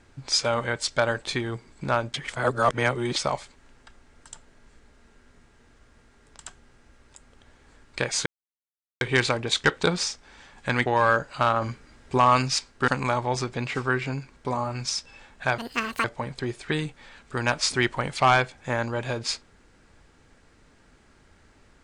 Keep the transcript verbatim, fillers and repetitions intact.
So it's better to not fire me out with yourself. Okay, so here's our descriptives, and we for um, blondes, different levels of introversion. Blondes have five point three three, brunettes three point five, and redheads